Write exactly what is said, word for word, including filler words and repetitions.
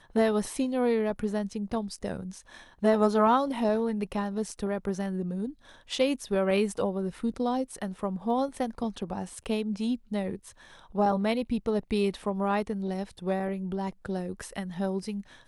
There was scenery representing tombstones. There was a round hole in the canvas to represent the moon. Shades were raised over the footlights, and from horns and contrabass came deep notes, while many people appeared from right and left wearing black cloaks and holding